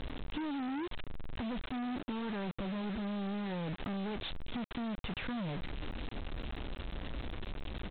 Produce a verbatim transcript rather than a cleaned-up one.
Dreams of the three orders of Abraham words on which he seems to tread.